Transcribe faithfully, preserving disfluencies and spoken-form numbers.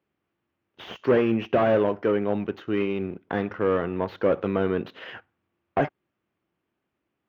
strange dialogue going on between Ankara and Moscow at the moment. I